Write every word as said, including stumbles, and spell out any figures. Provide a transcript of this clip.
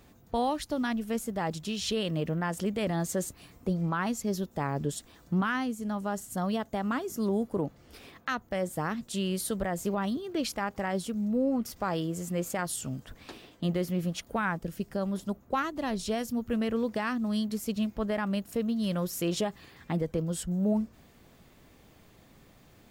apostam na diversidade de gênero nas lideranças têm mais resultados, mais inovação e até mais lucro. Apesar disso, o Brasil ainda está atrás de muitos países nesse assunto. Em dois mil e vinte e quatro, ficamos no quadragésimo primeiro lugar no índice de empoderamento feminino, ou seja, ainda temos muito